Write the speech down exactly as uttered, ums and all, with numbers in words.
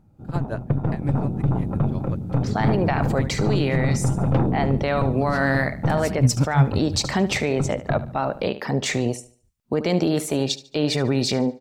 Planning that for two years, and there were delegates from each country, about eight countries within the East Asia region,